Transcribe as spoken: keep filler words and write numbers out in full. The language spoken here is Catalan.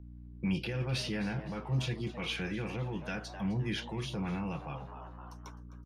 Miquel Veciana va aconseguir persuadir els revoltats amb un discurs demanant la pau.